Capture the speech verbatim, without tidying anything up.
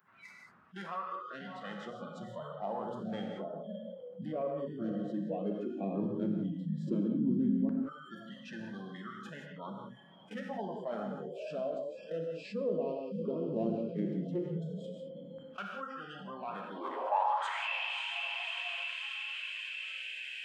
You have any chance offensive firepower is the main problem. The Army previously bought it to arm M B T seven with a one hundred fifty-two millimeter tank gun, capable of firing both shells and sure enough gun launch anti-tank missiles. Unfortunately, reliability